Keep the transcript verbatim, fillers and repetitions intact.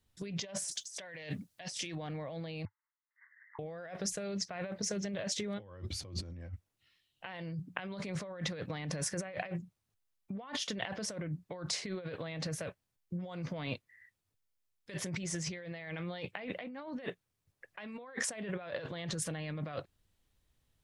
We just started S G one. We're only four episodes, five episodes into S G one. Four episodes in, yeah. And I'm looking forward to Atlantis because I've watched an episode or two of Atlantis at one point, bits and pieces here and there. And I'm like, I, I know that I'm more excited about Atlantis than I am about